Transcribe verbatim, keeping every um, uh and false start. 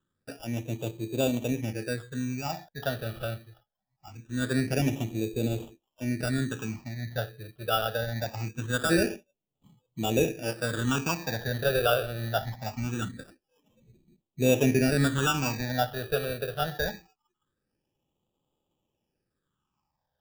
hanno tentato di creare un meccanismo che testa i gas e tanta differenza. Bisogna tenere in considerazione inizialmente che si dà da considerare, ¿vale? Per remarcar que siempre de las instalaciones de la empresa. Luego continuaremos hablando de una selección interesante